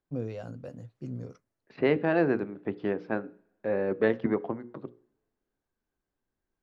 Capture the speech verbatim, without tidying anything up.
yani beni. Bilmiyorum. Şey falan dedim mi peki sen, e, belki bir komik bulur.